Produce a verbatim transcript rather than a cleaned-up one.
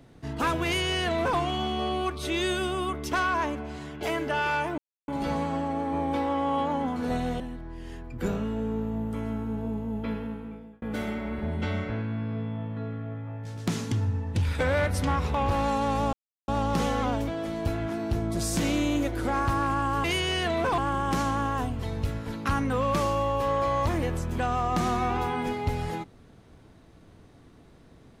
I will hold you tight, and I won't let go. It hurts my heart to see you cry. I know it's dark.